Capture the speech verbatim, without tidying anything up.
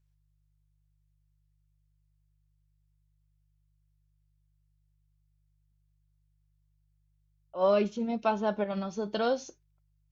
Hoy sí me pasa, pero nosotros